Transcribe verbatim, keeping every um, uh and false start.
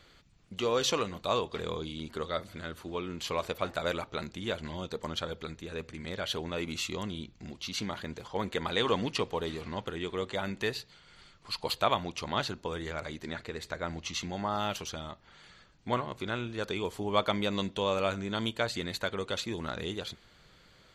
Yo eso lo he notado, creo, y creo que al final el fútbol solo hace falta ver las plantillas, ¿no? Te pones a ver plantillas de primera, segunda división y muchísima gente joven, que me alegro mucho por ellos, ¿no? Pero yo creo que antes pues costaba mucho más el poder llegar ahí, tenías que destacar muchísimo más, o sea... Bueno, al final, ya te digo, el fútbol va cambiando en todas las dinámicas y en esta creo que ha sido una de ellas.